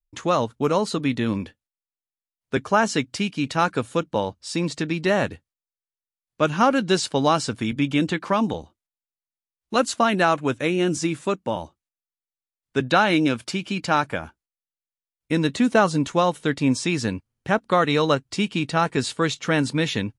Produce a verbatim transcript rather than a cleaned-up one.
twelve would also be doomed. The classic tiki-taka football seems to be dead. But how did this philosophy begin to crumble? Let's find out with A N Z Football. The dying of tiki-taka. In the two thousand twelve thirteen season, Pep Guardiola tiki-taka's first transmission